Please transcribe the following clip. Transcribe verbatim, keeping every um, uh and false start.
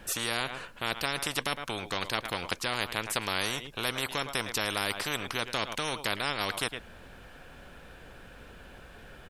เสียหาทางที่จะปรับปรุงกองทัพของพระเจ้าให้ทันสมัยและมีความเต็มใจหลายขึ้นเพื่อตอบโต้การอ้างเอาเขต